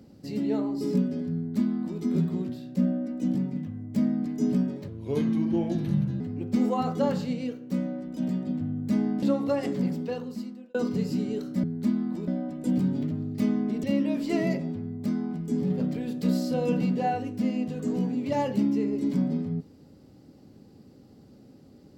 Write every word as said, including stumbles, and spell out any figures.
Résilience, coûte que coûte. Retournons. Le pouvoir d'agir. Les gens vrais, experts aussi de leur désir. Idées leviers vers plus de solidarité, de convivialité.